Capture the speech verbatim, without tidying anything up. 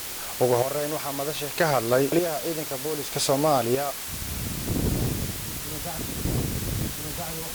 ugu horeyn waxa madasha ka hadlay ciidanka booliska Soomaaliya